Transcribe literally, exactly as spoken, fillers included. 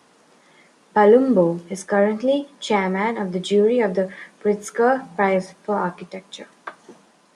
Palumbo is currently chairman of the jury of the Pritzker Prize for Architecture.